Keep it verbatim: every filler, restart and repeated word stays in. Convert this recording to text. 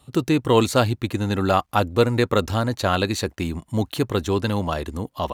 ത്വത്തെ പ്രോത്സാഹിപ്പിക്കുന്നതിനുള്ള അക്ബറിന്റെ പ്രധാന ചാലകശക്തിയും മുഖ്യപ്രചോദനവുമായിരുന്നു അവ.